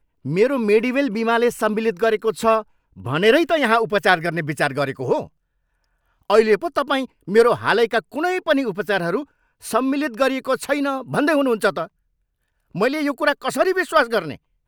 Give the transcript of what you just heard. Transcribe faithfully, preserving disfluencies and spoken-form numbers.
मेरो मेडिवेल बिमाले सम्मिलित गरेको छ भनेरै त यहाँ उपचार गर्ने विचार गरेको हो। अहिले पो तपाईँ मेरो हालैका कुनै पनि उपचारहरू सम्मिलित गरिएको छैन भन्दै हुनुहुन्छ त! मैले यो कुरा कसरी विश्वास गर्ने?